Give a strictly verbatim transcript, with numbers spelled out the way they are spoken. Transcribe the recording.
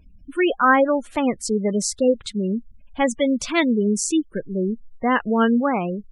Every idle fancy that escaped me has been tending secretly that one way.